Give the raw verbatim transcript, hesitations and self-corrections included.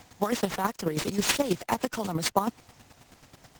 Worth of factories that use safe, ethical, and responsible